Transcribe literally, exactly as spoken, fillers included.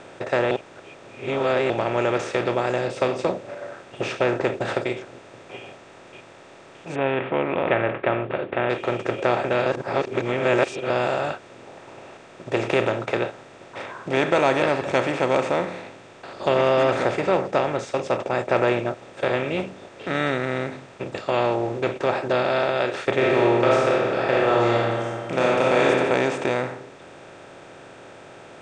ايوه معمولة بس يدوب عليها صلصة وشوية جبنة خفيفة. زي الفل. كانت جامدة، كانت كنت جبت واحدة جميلة بالجبن كده. بيبقى العجينة خفيفة بقى صح؟ اه خفيفة وطعم الصلصة بتاعتها باينة فاهمني؟ امم اه وجبت واحدة الفريدو بس حلوة. لا تفايزت تفايزت يعني.